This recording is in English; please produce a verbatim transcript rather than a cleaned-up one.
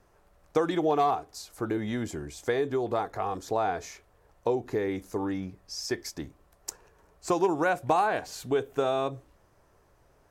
thirty to one odds for new users. FanDuel.com slash OK360. So a little ref bias with uh,